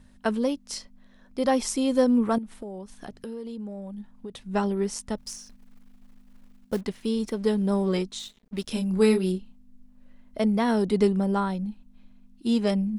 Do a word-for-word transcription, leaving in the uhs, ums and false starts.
Of late did I see them run forth at early morn with valorous steps, but the feet of their knowledge became weary, and now do they malign, even